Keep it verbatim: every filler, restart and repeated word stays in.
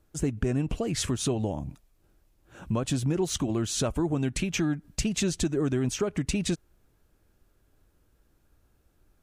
they've been in place for so long. Much as middle schoolers suffer when their teacher teaches to the, or their instructor teaches